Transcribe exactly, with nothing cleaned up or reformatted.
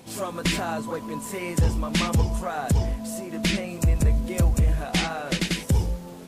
Traumatized, wiping tears as my mama cried. See the pain and the guilt in her eyes.